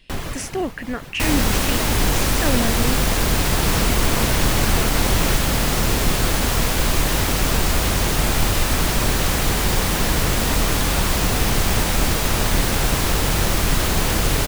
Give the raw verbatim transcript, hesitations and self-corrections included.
The store could not tremble so lonely.